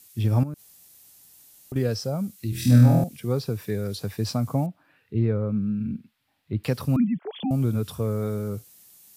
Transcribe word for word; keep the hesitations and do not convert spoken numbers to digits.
j'ai vraiment collé à ça et finalement, tu vois, ça fait euh, ça fait cinq ans et euh, et quatre-vingt-dix pour cent de notre euh,